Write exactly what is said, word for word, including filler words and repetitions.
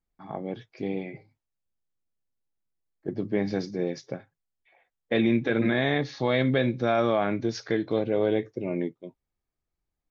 A ver qué, qué tú piensas de esta. ¿El Internet fue inventado antes que el correo electrónico?